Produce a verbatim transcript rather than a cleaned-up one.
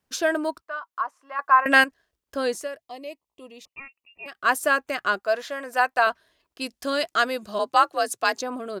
प्रदूशण मुक्त आसल्या कारणान थंयसर अनेक टुरिस्ट आसा तें आकर्शण जाता की थंय आमी भोंवपाक वचपाचें म्हणून